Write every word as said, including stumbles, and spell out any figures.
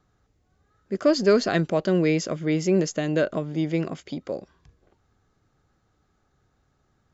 because those are important ways of raising the standard of living of people